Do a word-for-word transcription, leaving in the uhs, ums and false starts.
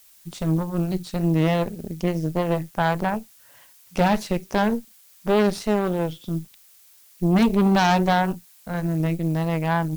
için, bu bunun için diye gezide rehberler. Gerçekten böyle şey oluyorsun. Ne günlerden, hani ne günlere gelmiş.